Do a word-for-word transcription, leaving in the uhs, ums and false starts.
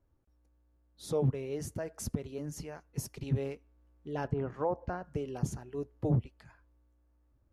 Sobre esta experiencia escribe "La derrota de la salud pública.